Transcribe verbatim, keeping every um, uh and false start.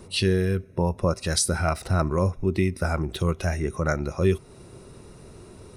که با پادکست هفت همراه بودید و همینطور تهیه کننده های